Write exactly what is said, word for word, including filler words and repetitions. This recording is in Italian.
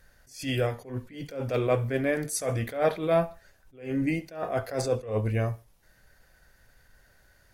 Zia, colpita dall'avvenenza di Carla, la invita a casa propria.